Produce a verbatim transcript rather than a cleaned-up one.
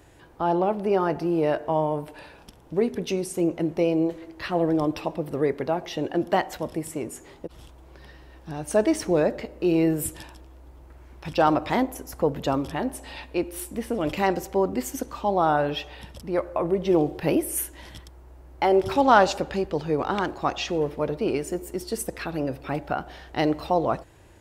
I love the idea of reproducing and then colouring on top of the reproduction, and that's what this is. Uh, so this work is Pyjama Pants. It's called Pyjama Pants. It's, this is on canvas board. This is a collage, the original piece. And collage, for people who aren't quite sure of what it is, it's, it's just the cutting of paper and collage.